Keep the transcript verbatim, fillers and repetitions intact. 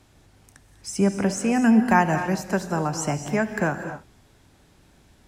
S'hi aprecien encara restes de la séquia que.